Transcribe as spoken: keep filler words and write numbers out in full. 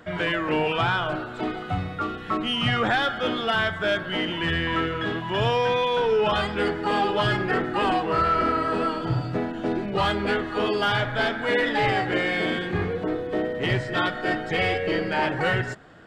They roll out. You have the life that we live. Oh, wonderful, wonderful world. Wonderful life that we're living. It's not the taking that hurts.